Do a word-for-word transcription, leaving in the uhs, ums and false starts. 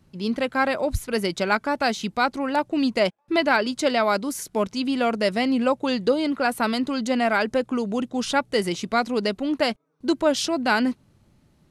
dintre care optsprezece la Cata și patru la Cumite. Medalii ce le-au adus sportivilor deveni locul doi în clasamentul general pe cluburi cu șaptezeci și patru de puncte, după Șodan,